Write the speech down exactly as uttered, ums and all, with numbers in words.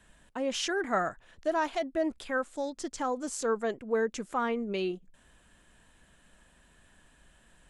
I assured her that I had been careful to tell the servant where to find me.